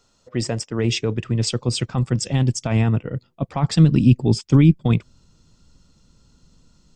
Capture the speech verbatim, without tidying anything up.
represents the ratio between a circle's circumference and its diameter, approximately equals three point